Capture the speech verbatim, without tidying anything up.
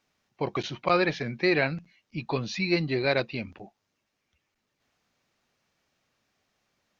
porque sus padres se enteran y consiguen llegar a tiempo.